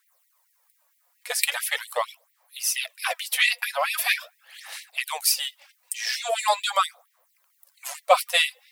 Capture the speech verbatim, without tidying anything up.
Qu'est-ce qu'il a fait le corps? Il s'est habitué à ne rien faire. Et donc si du jour au lendemain, vous partez